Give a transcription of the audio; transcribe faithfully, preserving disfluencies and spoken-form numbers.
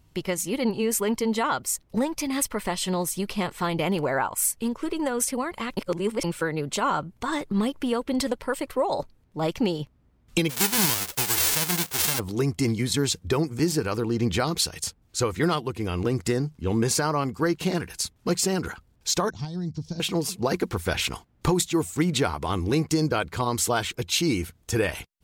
Because you didn't use LinkedIn Jobs. LinkedIn has professionals you can't find anywhere else, including those who aren't actively looking for a new job, but might be open to the perfect role, like me. In a given month, over seventy percent of LinkedIn users don't visit other leading job sites. So if you're not looking on LinkedIn, you'll miss out on great candidates, like Sandra. Start hiring professionals like a professional. Post your free job on linkedin dot com slash achieve today.